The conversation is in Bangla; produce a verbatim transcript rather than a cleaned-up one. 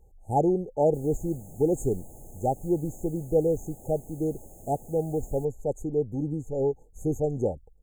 হারুন অর রশিদ বলেছেন, জাতীয় বিশ্ববিদ্যালয়ের শিক্ষার্থীদের এক নম্বর সমস্যা ছিল দুর্বিষহ সেশন জট।